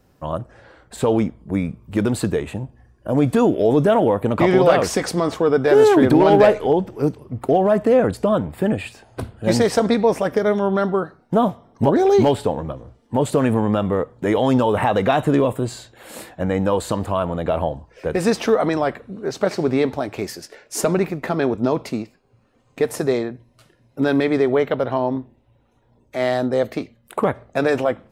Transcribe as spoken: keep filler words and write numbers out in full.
on. So we, we give them sedation, and we do all the dental work in a couple of hours. You do like six months worth of dentistry yeah, in one day? All, all right there. It's done. Finished. You and say some people, it's like they don't remember? No. Really? Most don't remember. Most don't even remember. They only know how they got to the office, and they know sometime when they got home. That is this true? I mean, like, especially with the implant cases, somebody could come in with no teeth, get sedated, and then maybe they wake up at home and they have teeth. Correct. And they're like,